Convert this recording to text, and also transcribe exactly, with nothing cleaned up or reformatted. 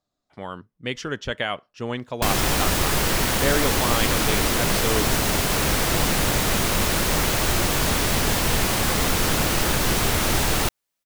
platform, make sure to check out join colossus dot com. There you'll find our latest episodes.